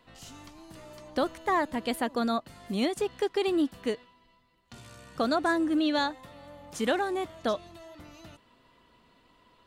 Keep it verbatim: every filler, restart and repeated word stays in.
ドクター竹迫のミュージッククリニック。この番組はチロロネット、